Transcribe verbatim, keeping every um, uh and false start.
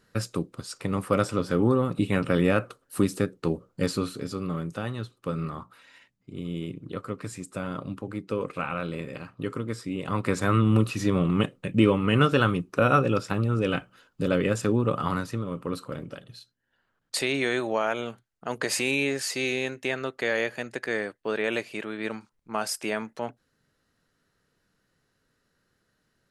Eres tú, pues que no fueras a lo seguro y que en realidad fuiste tú. Esos, esos noventa años, pues no. Y yo creo que sí está un poquito rara la idea. Yo creo que sí, aunque sean muchísimo, me- digo, menos de la mitad de los años de la, de la vida seguro, aún así me voy por los cuarenta años. Sí, yo igual. Aunque sí, sí entiendo que haya gente que podría elegir vivir más tiempo.